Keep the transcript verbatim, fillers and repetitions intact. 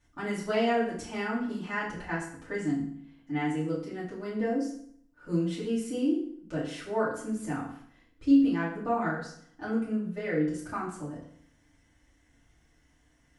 On his way out of the town, he had to pass the prison, and as he looked in at the windows, whom should he see but Schwartz himself, peeping out of the bars and looking very disconsolate.